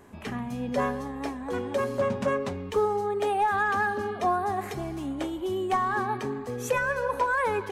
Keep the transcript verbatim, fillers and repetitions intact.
开朗。姑娘，我和你一样，像花儿